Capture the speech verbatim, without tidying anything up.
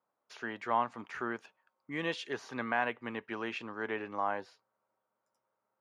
History drawn from truth, Munich is cinematic manipulation rooted in lies.